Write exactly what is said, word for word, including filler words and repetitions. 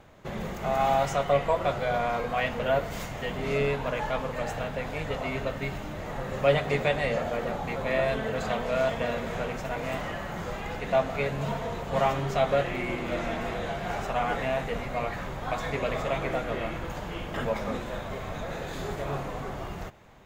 Uh, Shuttlecock agak lumayan berat, jadi mereka bermain strategi, jadi lebih banyak defense-nya ya, banyak defense, terus sabar dan balik serangnya. Kita mungkin kurang sabar di serangannya, jadi malah pas di balik serang kita agak buang.